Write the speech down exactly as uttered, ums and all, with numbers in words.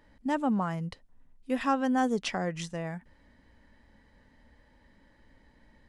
Never mind. You have another charge there.